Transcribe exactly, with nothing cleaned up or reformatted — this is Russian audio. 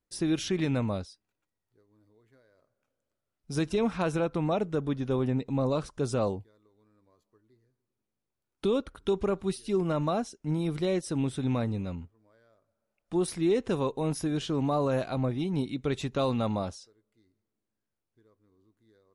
совершили намаз. Затем Хазрат Умар, да будет доволен им Аллах, сказал: «Тот, кто пропустил намаз, не является мусульманином». После этого он совершил малое омовение и прочитал намаз.